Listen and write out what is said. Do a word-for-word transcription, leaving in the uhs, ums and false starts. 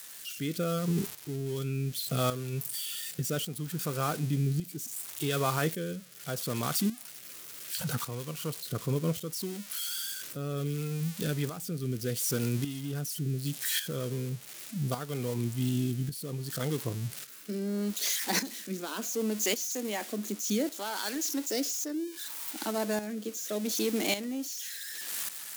später und ähm, ich sage schon so viel verraten, die Musik ist eher bei Heike als bei Martin. Da kommen wir noch, da kommen wir noch dazu. Ähm, ja, wie war es denn so mit sechzehn? Wie, wie hast du Musik ähm, wahrgenommen? Wie, wie bist du an Musik rangekommen? Wie war es so mit sechzehn? Ja, kompliziert war alles mit sechzehn, aber da geht es, glaube ich, jedem ähnlich.